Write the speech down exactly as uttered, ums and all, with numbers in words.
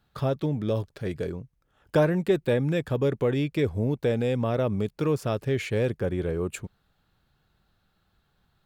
ખાતું બ્લોક થઈ ગયું કારણ કે તેમને ખબર પડી કે હું તેને મારા મિત્રો સાથે શેર કરી રહ્યો છું.